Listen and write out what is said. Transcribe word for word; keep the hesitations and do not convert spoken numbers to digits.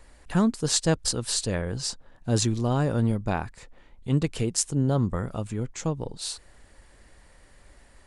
Count the steps of stairs as you lie on your back indicates the number of your troubles.